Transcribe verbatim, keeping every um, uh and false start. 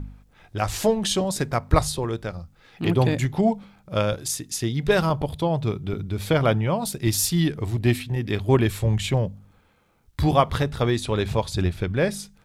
La fonction, c'est ta place sur le terrain. Et okay. donc, du coup, euh, c'est, c'est hyper important de, de, de faire la nuance. Et si vous définissez des rôles et fonctions pour après travailler sur les forces et les faiblesses,